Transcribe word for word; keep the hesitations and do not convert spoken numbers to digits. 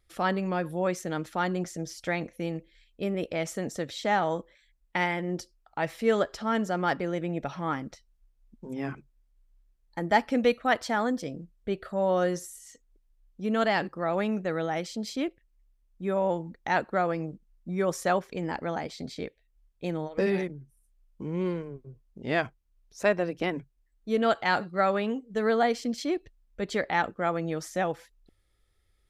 finding my voice and I'm finding some strength in, in the essence of Shell. And I feel at times I might be leaving you behind. Yeah. And that can be quite challenging because you're not outgrowing the relationship. You're outgrowing yourself in that relationship in a lot of ways. Mm, yeah. Say that again. You're not outgrowing the relationship, but you're outgrowing yourself